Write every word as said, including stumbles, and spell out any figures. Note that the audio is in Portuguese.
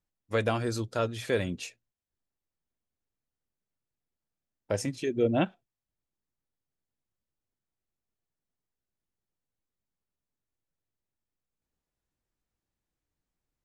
vai dar um resultado diferente. Faz sentido, né?